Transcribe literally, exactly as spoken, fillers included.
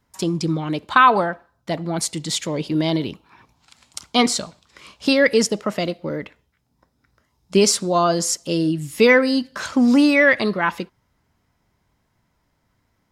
demonic power that wants to destroy humanity. And so here is the prophetic word. This was a very clear and graphic